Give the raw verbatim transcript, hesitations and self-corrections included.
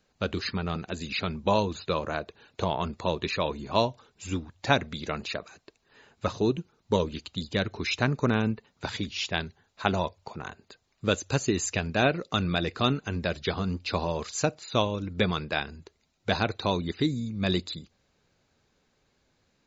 و دشمنان از ایشان باز دارد تا آن پادشاهی ها زودتر بیران شود و خود با یکدیگر کشتن کنند و خیشتن هلاک کنند. و از پس اسکندر آن ملکان اندر جهان چهارصد سال بماندند، به هر طایفه‌ای ملکی.